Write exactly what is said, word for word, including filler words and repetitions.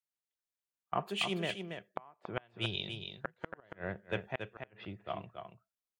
After she After met, she met Bart Van Veen, her co-writer, the Pet wrote a few songs.